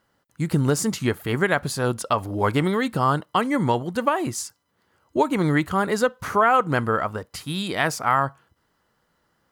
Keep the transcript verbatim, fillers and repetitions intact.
You can listen to your favorite episodes of Wargaming Recon on your mobile device. Wargaming Recon is a proud member of the T S R